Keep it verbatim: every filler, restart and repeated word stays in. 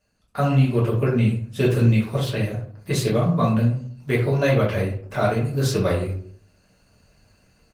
आंनि गथ'फोरनि जोथोननि खरसाया बेसेबां बांदों बेखौ नायबाथाय थारैनो गोसो बायो।